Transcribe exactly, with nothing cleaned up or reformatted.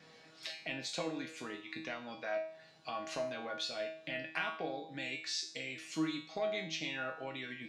And it's totally free. You can download that um, from their website. And Apple makes a free plug-in chainer audio